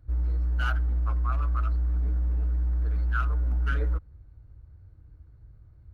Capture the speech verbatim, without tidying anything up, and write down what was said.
estar empapada para sufrir un drenado completo.